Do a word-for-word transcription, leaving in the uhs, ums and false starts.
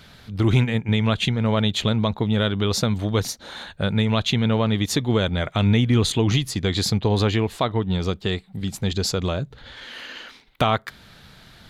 druhý nejmladší jmenovaný člen bankovní rady, byl jsem vůbec nejmladší jmenovaný viceguvernér a nejdýl sloužící, takže jsem toho zažil fakt hodně za těch víc než deset let. Tak